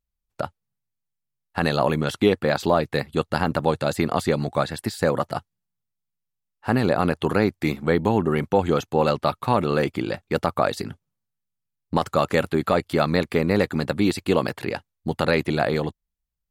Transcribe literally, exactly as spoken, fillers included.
Hänellä oli myös G P S-laite, jotta häntä voitaisiin asianmukaisesti seurata. Hänelle annettu reitti vei Boulderin pohjoispuolelta Carter Lakeille ja takaisin. Matkaa kertyi kaikkiaan melkein neljäkymmentäviisi kilometriä, mutta reitillä ei ollut